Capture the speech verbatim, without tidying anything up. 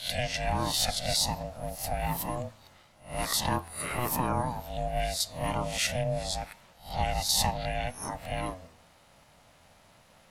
T G R sixty-seven point three F M. Next up, half hour of Louis Metal Machine music, played at seventy-eight R P M.